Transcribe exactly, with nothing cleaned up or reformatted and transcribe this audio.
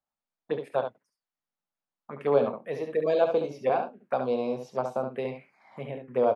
Exacto. Aunque bueno, ese tema de la felicidad también es bastante debatible.